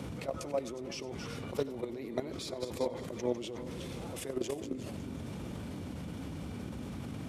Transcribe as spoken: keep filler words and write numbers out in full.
capitalise on it. So I think we've got ninety minutes. I thought a draw was a, a fair result.